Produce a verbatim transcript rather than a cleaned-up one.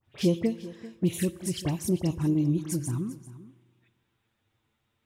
Kirke, wie fügt sich das mit der Pandemie zusammen?